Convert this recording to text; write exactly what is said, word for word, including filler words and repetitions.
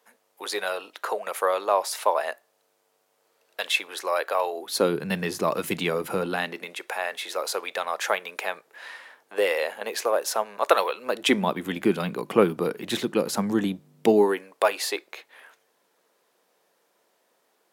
was in her corner for her last fight, and she was like, oh, so, and then there's like a video of her landing in Japan. She's like, so we done our training camp there, and it's like some, I don't know, gym might be really good, I ain't got a clue, but it just looked like some really boring, basic